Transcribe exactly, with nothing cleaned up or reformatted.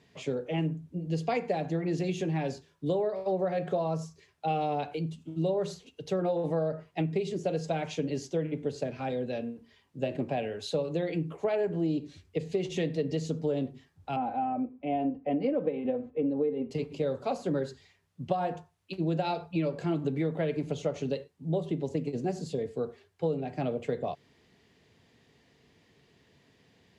And despite that, the organization has lower overhead costs, uh, lower turnover, and patient satisfaction is thirty percent higher than, than competitors. So they're incredibly efficient and disciplined uh, um, and, and innovative in the way they take care of customers, but without, you know, kind of the bureaucratic infrastructure that most people think is necessary for pulling that kind of a trick off.